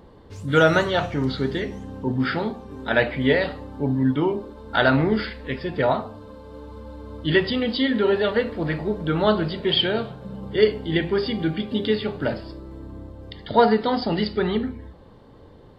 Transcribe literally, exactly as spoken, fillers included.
de la manière que vous souhaitez, au bouchon, à la cuillère, au boule d'eau, à la mouche, et cetera. Il est inutile de réserver pour des groupes de moins de dix pêcheurs et il est possible de pique-niquer sur place. Trois étangs sont disponibles